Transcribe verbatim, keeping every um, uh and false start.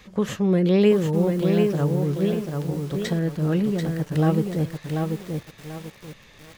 Ακούσουμε λίγο ένα τραγούδι που το ξέρετε όλοι για να καταλάβετε